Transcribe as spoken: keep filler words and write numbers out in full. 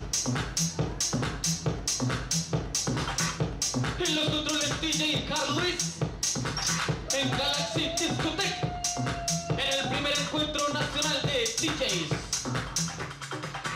En los controles D J Carl Luis, en Galaxy Discotech, en el primer encuentro nacional de D Js.